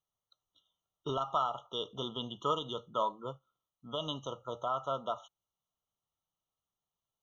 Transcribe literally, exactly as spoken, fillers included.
La parte del venditore di hot dog venne interpretata da